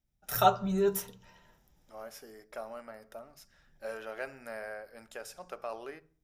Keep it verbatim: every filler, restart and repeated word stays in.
trente minutes. Ouais, c'est quand même intense. Euh, j'aurais une, euh, une question. Tu as parlé